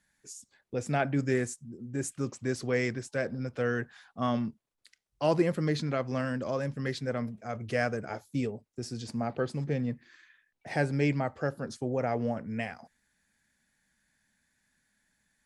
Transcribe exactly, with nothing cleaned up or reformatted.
let's not do this. This looks this way, this, that, and the third. Um, all the information that I've learned, all the information that I'm, I've gathered, I feel, this is just my personal opinion, has made my preference for what I want now.